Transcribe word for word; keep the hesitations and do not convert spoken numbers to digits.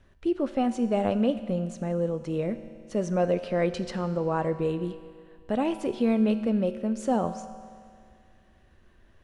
"People fancy that I make things, my little dear," says Mother Carey to Tom the water baby, "but I sit here and make them make themselves."